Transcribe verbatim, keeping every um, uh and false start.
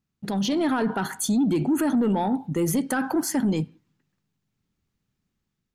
en général partie des gouvernements des États concernés.